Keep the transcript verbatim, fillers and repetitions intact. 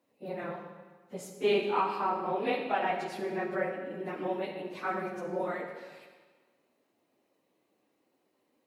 you know, this big aha moment, but I just remember in that moment encountering the Lord.